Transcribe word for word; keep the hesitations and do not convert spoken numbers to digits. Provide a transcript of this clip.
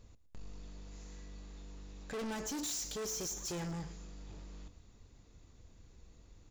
климатические системы